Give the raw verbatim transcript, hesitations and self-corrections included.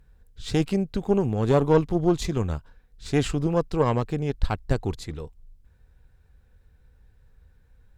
সে কিন্তু কোনো মজার গল্প বলছিল না, সে শুধুমাত্র আমাকে নিয়ে ঠাট্টা করছিল।